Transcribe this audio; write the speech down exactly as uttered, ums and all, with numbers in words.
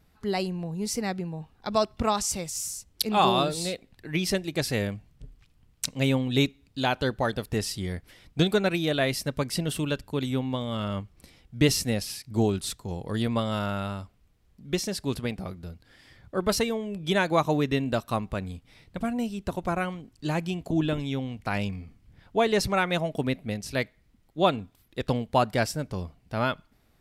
apply mo, yung sinabi mo, about process and oh, goals? Ng- recently kasi, ngayong late, latter part of this year, doon ko na-realize na pag sinusulat ko yung mga business goals ko or yung mga business goals ba yung tawag doon? Or basta yung ginagawa ko within the company, na parang nakikita ko parang laging kulang yung time. While yes, marami akong commitments. Like, one, itong podcast na to, tama?